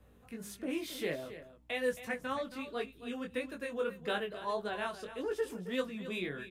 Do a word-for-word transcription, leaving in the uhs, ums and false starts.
fucking spaceship and its technology. Like, you would think that they would have gutted all that out. So it was just really weird.